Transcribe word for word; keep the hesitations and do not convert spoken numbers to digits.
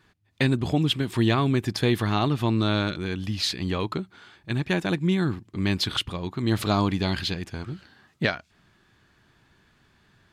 En het begon dus met, voor jou met de twee verhalen van uh, Lies en Joke. En heb jij uiteindelijk meer mensen gesproken? Meer vrouwen die daar gezeten hebben? Ja.